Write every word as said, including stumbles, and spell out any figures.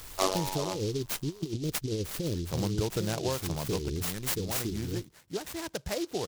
It's really much more fun. Someone built a network, someone built a community, you want to use it, you actually have to pay for